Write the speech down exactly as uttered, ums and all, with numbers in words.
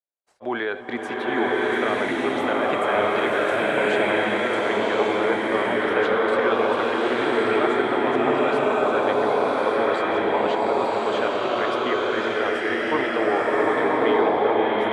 Более тридцати странах постоянно официальных делегаций повышения премьеров. Достаточно серьезно высокий уровень. Для нас это возможность показать региону, возможность развивать наши городские площадки, провести презентации. Кроме того, проводим прием